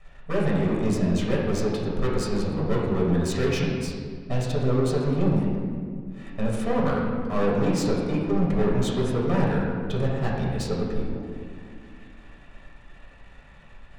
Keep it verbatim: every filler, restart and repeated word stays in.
Revenue is as requisite to the purposes of the local administrations as to those of the Union, and the former are at least of equal importance with the latter to the happiness of the people.